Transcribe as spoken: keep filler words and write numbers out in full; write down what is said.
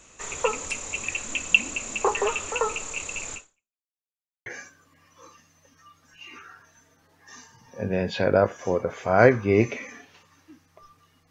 And then set up for the five gig.